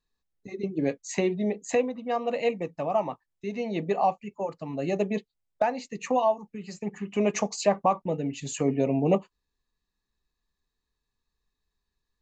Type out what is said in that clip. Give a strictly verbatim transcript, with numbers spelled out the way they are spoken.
Dediğim gibi sevdiğim, sevmediğim yanları elbette var ama dediğim gibi bir Afrika ortamında ya da bir ben işte çoğu Avrupa ülkesinin kültürüne çok sıcak bakmadığım için söylüyorum bunu.